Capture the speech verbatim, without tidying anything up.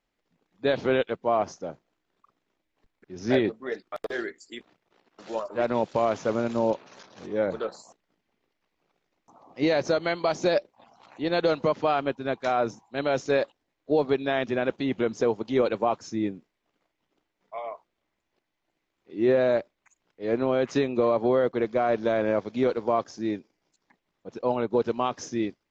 Definitely, Pastor. Is it? The brain, the lyrics, if yeah, no, Pastor, I don't know. Yeah. Yeah, so remember I said, you know, don't perform it in the cause. Remember I said, COVID nineteen and the people themselves give out the vaccine. Oh. Yeah. You know the thing, go have to work with the guideline and have to give out the vaccine. But only go to Maxine.